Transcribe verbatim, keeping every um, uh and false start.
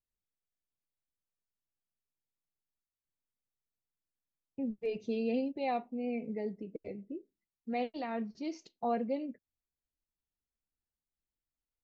देखिए, यहीं पे आपने गलती कर दी। मैं लार्जेस्ट ऑर्गन